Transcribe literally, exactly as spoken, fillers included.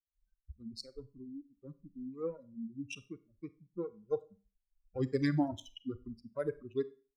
donde se ha constituido en un socio estratégico de negocio. Hoy tenemos los principales proyectos